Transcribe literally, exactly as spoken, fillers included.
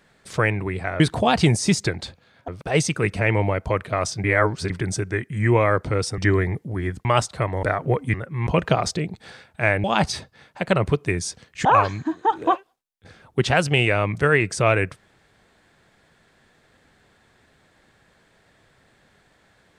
friend we have who's quite insistent. Basically came on my podcast and I received and said that you are a person doing with must come on about what you're podcasting. And what, how can I put this? Um, which has me um, very excited.